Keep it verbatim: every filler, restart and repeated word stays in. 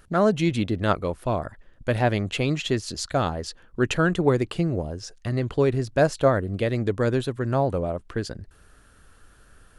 Malagigi did not go far, but having changed his disguise, returned to where the king was, and employed his best art in getting the brothers of Rinaldo out of prison.